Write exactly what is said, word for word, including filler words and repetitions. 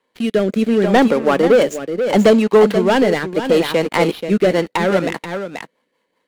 you don't even remember what it is. And then you go to run an application and you get an error message.